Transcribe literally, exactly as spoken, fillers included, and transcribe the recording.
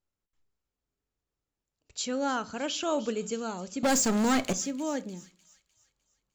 пчела хорошо были дела у тебя со мной а сегодня